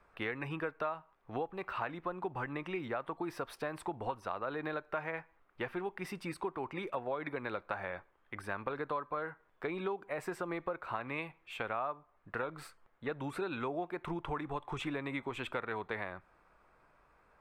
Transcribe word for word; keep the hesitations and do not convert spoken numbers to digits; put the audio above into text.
Care नहीं करता। वो अपने खालीपन को भरने के लिए या तो कोई सब्सटेंस को बहुत ज़्यादा लेने लगता है या फिर वो किसी चीज़ को टोटली अवॉइड करने लगता है। एग्जाम्पल के तौर पर कई लोग ऐसे समय पर खाने, शराब, ड्रग्स या दूसरे लोगों के थ्रू थोड़ी बहुत खुशी लेने की कोशिश कर रहे होते हैं।